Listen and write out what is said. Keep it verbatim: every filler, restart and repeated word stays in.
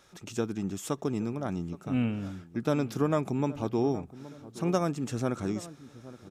기자들이 이제 수사권이 있는 건 아니니까 음. 일단은 드러난 것만 봐도 상당한 지금 재산을 가지고 있습니다.